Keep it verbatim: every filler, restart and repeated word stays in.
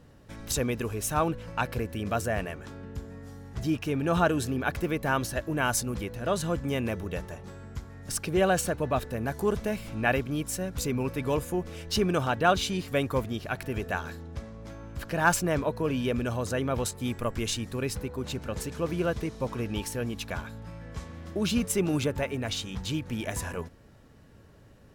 třemi druhy saun a krytým bazénem. Díky mnoha různým aktivitám se u nás nudit rozhodně nebudete. Skvěle se pobavte na kurtech, na rybníce, při multigolfu či mnoha dalších venkovních aktivitách. V krásném okolí je mnoho zajímavostí pro pěší turistiku či pro cyklovýlety po klidných silničkách. Užít si můžete i naší G P S hru.